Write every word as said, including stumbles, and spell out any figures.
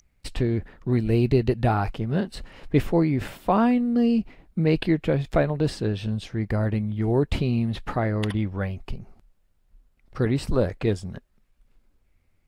to related documents before you finally make your final decisions regarding your team's priority ranking. Pretty slick, isn't it?